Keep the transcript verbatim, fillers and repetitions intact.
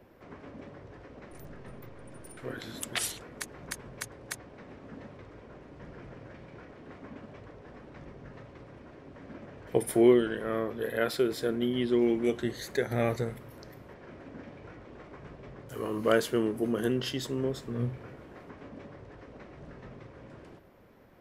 Obwohl, ja, der erste ist ja nie so wirklich der harte. Aber man weiß, wo man hinschießen muss, ne?